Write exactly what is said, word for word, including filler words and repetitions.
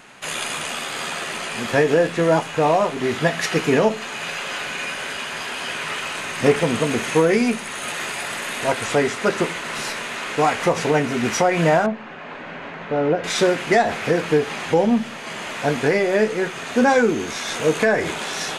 Okay, there's Giraffe car with his neck sticking up. Here comes number three. Like I say, split up right across the length of the train now. So let's, uh, yeah, here's the bum, and here is the nose. Okay,